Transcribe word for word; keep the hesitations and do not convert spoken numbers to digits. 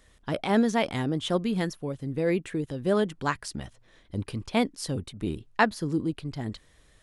I am as I am, and shall be henceforth in very truth a village blacksmith, and content so to be, absolutely content.